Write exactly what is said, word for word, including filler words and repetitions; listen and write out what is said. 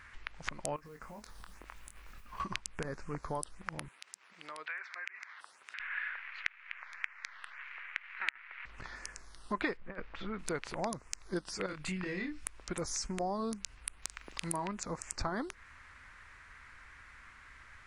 of an old record. Bad record from nowadays maybe. Hmm. Okay, yeah, that's all. It's a delay with a small amount of time.